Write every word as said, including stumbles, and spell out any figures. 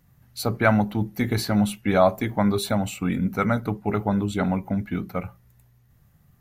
Sappiamo tutti che siamo spiati quando siamo su internet oppure quando usiamo il computer.